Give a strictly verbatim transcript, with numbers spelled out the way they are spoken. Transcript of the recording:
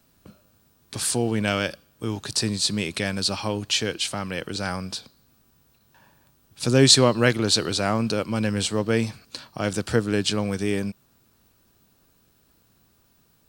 before we know it, we will continue to meet again as a whole church family at Resound. For those who aren't regulars at Resound, uh, my name is Robbie. I have the privilege, along with Ian,